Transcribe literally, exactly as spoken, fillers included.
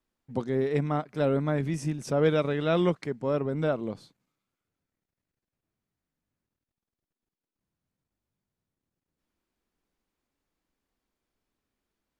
Porque es más, claro, es más difícil saber arreglarlos que poder venderlos.